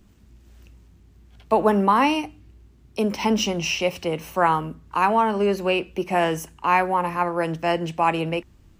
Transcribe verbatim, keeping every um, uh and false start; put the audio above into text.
But when my intention shifted from, I want to lose weight because I want to have a revenge body and make